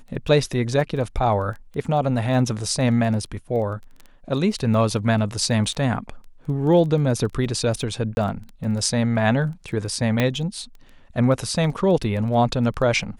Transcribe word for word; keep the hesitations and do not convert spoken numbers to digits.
It placed the executive power, if not in the hands of the same men as before, at least in those of men of the same stamp, who ruled them as their predecessors had done, in the same manner, through the same agents, and with the same cruelty and wanton oppression.